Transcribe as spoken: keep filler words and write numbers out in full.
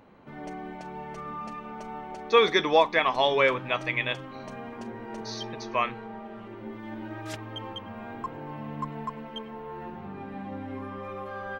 It's always good to walk down a hallway with nothing in it. It's, it's fun.